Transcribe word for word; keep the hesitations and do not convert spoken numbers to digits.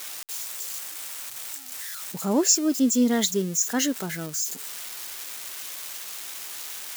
У кого сегодня день рождения, скажи, пожалуйста.